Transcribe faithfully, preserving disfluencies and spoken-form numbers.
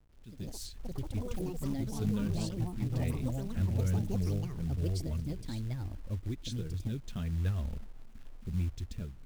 This could be taught the nurse every day and learn more and more of which there is no time now. Of which there is no time now for me to tell you.